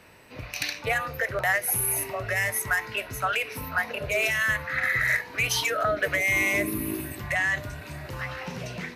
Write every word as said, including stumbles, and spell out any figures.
Yang kedua, semoga semakin solid, semakin jaya. Wish you all the best dan